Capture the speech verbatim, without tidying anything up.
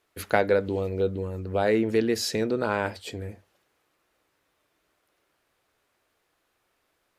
ficar graduando, graduando. Vai envelhecendo na arte, né?